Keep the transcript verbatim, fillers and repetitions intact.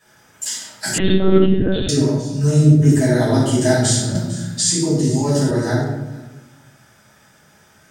Aquesta no implicarà la quitança si continua treballant.